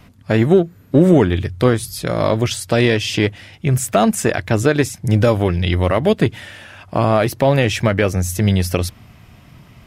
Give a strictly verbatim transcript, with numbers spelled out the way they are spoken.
а его уволили. То есть вышестоящие инстанции оказались недовольны его работой. Исполняющим обязанности министра